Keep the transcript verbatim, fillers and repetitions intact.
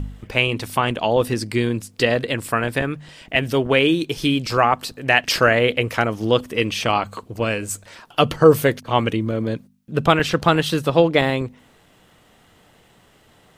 Pain to find all of his goons dead in front of him, and the way he dropped that tray and kind of looked in shock was a perfect comedy moment. The Punisher punishes the whole gang.